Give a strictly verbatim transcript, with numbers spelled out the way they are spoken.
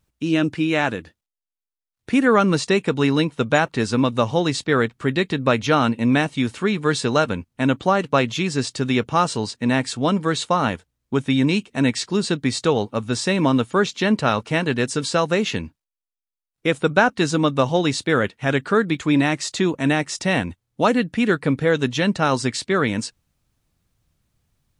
E M P added. Peter unmistakably linked the baptism of the Holy Spirit predicted by John in Matthew three verse eleven and applied by Jesus to the apostles in Acts one verse five, with the unique and exclusive bestowal of the same on the first Gentile candidates of salvation. If the baptism of the Holy Spirit had occurred between Acts two and Acts ten, why did Peter compare the Gentiles' experience